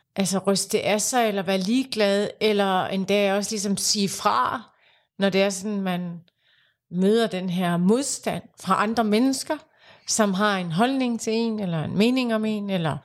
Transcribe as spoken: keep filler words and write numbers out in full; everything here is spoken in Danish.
altså ryste af sig, eller være ligeglad, eller endda også ligesom sige fra, når det er sådan, man møder den her modstand fra andre mennesker, som har en holdning til en, eller en mening om en, eller